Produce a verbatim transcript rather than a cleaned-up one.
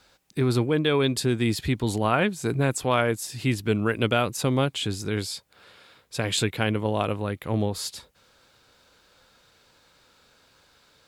it was a window into these people's lives, and that's why it's he's been written about so much. Is there's it's actually kind of a lot of like almost